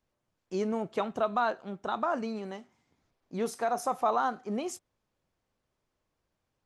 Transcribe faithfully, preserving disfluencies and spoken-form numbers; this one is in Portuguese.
E não, que é um, traba, um trabalhinho, né? E os caras só falam, ah, e nem